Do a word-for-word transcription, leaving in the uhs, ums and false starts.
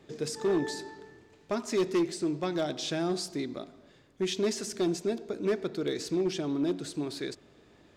Tas kungs pacietīgs un bagāts žēlstībā. Viņš nesaskaņas, nepaturēs mūžām un nedusmosies.